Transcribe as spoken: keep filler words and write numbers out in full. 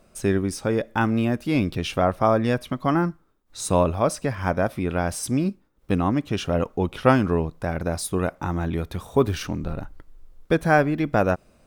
سرویس های امنیتی این کشور فعالیت میکنن، سال هاست که هدفی رسمی به نام کشور اوکراین رو در دستور عملیات خودشون دارن. به تعبیری بد